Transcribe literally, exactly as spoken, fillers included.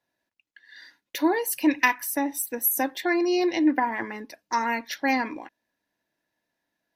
Tourists can access the subterranean environment on a tramway.